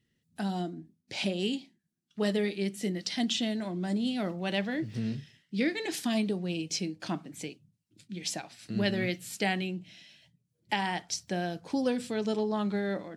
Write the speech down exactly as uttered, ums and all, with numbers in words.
um, pay, whether it's in attention or money or whatever, mm-hmm. you're going to find a way to compensate yourself, mm-hmm. whether it's standing at the cooler for a little longer or